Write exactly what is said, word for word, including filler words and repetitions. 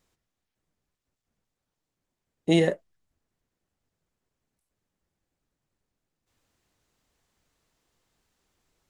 E é,